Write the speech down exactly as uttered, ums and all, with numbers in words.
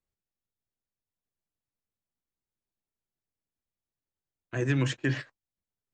هي دي المشكلة.